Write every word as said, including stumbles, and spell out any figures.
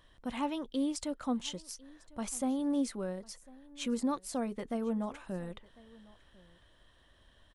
But having eased her conscience by saying these words, she was not sorry that they were not heard.